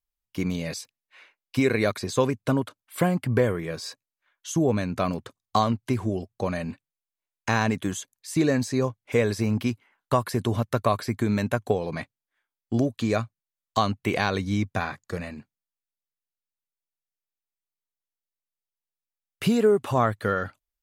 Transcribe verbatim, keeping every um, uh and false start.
Jenkkimies, kirjaksi sovittanut Frank Berrios, suomentanut Antti Hulkkonen. Äänitys Silensio Helsinki kaksituhattakaksikymmentäkolme. Lukija Antti L J Pääkkönen. Peter Parker